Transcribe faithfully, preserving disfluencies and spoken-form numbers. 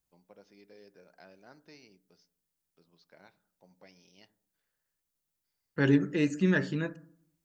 Son para seguir ade- adelante y pues, pues buscar compañía. Pero es que imagínate.